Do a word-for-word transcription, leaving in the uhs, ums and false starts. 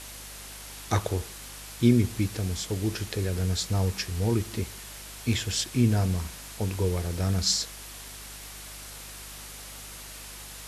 Ako i mi pitamo svog učitelja da nas nauči moliti, Isus i nama odgovara danas: